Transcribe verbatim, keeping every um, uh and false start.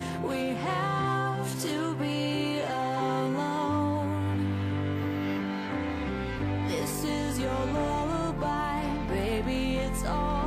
We have to be alone. This is your lullaby, baby, it's all